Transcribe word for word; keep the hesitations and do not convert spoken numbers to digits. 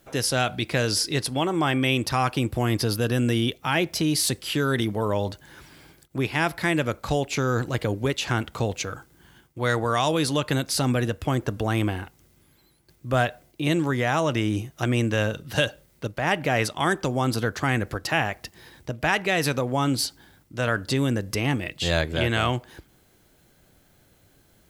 this up because it's one of my main talking points is that in the I T security world, we have kind of a culture, like a witch hunt culture, where we're always looking at somebody to point the blame at. But in reality, I mean, the, the, the bad guys aren't the ones that are trying to protect. The bad guys are the ones that are doing the damage. Yeah, exactly. You know?